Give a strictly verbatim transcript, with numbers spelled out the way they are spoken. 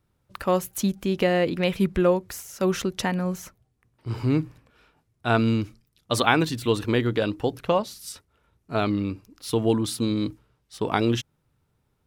Podcasts, Zeitungen, irgendwelche Blogs, Social Channels? Mhm. Ähm, also einerseits höre ich mega gerne Podcasts, ähm, sowohl aus dem so englischen